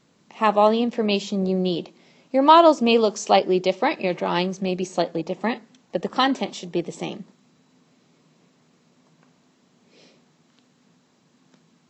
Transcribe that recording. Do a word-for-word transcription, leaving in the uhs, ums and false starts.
have all the information you need. Your models may look slightly different, your drawings may be slightly different, but the content should be the same.